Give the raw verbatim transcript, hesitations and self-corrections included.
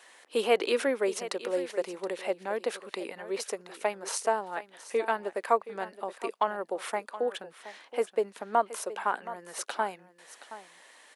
He had every reason to believe that he would have had no difficulty in arresting the famous Starlight, who, under the cognomen of the Honourable Frank Horton, has been for months a partner in this claim.